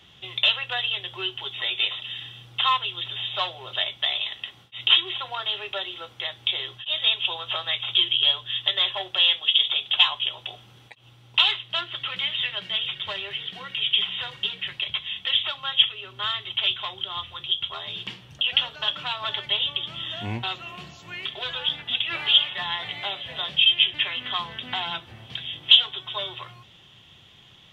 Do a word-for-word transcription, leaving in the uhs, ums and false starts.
Everybody in the group would say this. Tommy was the soul of that band. He was the one everybody looked up to. His influence on that studio and that whole band was just incalculable. As both a producer and a bass player, his work is just so intricate. There's so much for your mind to take hold of when he played. You're talking about Cry Like a Baby. Mm-hmm. Um, well, there's an obscure B-side of the Choo Choo Train called um, Fields of Clover.